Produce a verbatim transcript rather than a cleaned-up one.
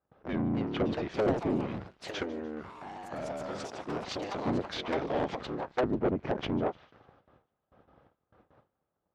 twenty-thirty to uh, sort of a mixture of everybody catching up